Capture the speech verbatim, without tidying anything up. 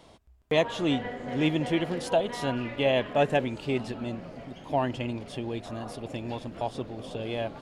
We actually live in two different states, and yeah, both having kids, it meant quarantining for two weeks and that sort of thing wasn't possible. So yeah,